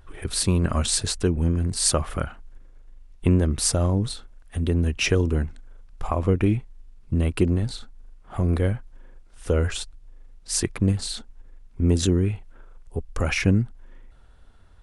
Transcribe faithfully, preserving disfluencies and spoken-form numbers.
We have seen our sister women suffer, in themselves and in their children, poverty, nakedness, hunger, thirst, sickness, misery, oppression,